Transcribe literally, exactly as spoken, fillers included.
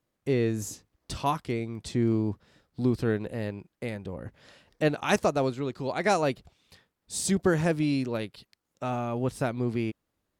is talking to Luther and, and Andor. And I thought that was really cool. I got like super heavy, like, uh, what's that movie?